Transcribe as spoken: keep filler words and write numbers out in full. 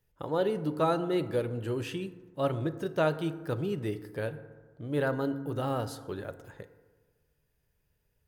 हमारी दुकान में गर्मजोशी और मित्रता की कमी देखकर मेरा मन उदास हो जाता है।